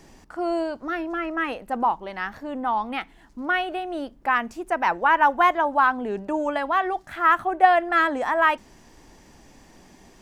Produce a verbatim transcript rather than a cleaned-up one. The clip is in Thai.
คือไม่ไม่ไม่จะบอกเลยนะคือน้องเนี่ยไม่ได้มีการที่จะแบบว่าระแวดระวังหรือดูเลยว่าลูกค้าเขาเดินมาหรืออะไร